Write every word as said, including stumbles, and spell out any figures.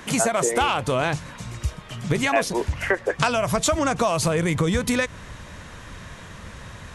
Chi sarà okay. stato, eh? Vediamo eh, se... Allora, facciamo una cosa, Enrico, io ti leggo